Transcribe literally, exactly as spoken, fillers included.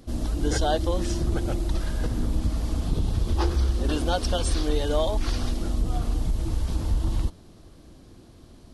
disciples? It is not customary at all.